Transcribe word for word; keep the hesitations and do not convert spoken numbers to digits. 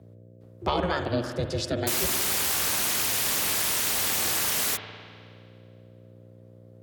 Boudewijn brug, dit is de met...